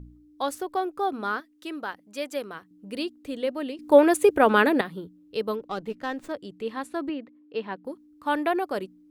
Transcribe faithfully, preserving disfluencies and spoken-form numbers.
ଅଶୋକଙ୍କ ମାଆ କିମ୍ବା ଜେଜେମାଆ ଗ୍ରୀକ୍ ଥିଲେ ବୋଲି କୌଣସି ପ୍ରମାଣ ନାହିଁ ଏବଂ ଅଧିକାଂଶ ଇତିହାସବିଦ୍ ଏହାକୁ ଖଣ୍ଡନ କରି ।